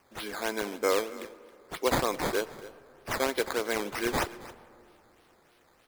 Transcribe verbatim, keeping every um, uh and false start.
du Annenberg, soixante-sept, cent quatre-vingt-dix